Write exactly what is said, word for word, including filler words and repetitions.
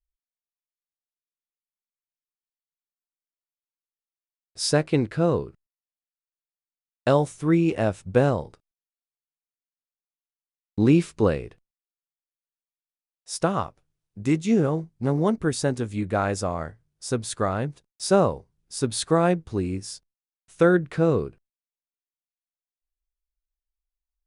Second code L three F belt. Leaf blade. Stop. Did you know now one percent of you guys are subscribed? So, subscribe please. Third code